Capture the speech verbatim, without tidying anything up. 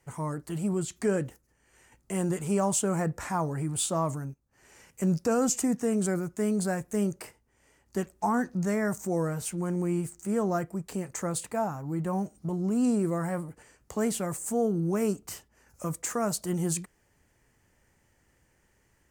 heart, that he was good, and that he also had power. He was sovereign. And those two things are the things I think that aren't there for us when we feel like we can't trust God. We don't believe or have place our full weight of trust in His.